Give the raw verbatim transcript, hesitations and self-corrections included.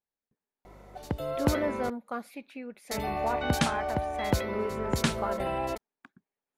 Tourism constitutes an important part of Saint Louis's economy.